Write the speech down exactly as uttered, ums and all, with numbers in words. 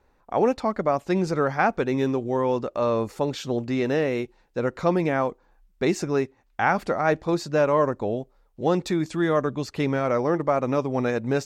I want to talk about things that are happening in the world of functional D N A that are coming out basically after I posted that article. One, two, three articles came out. I learned about another one I had missed.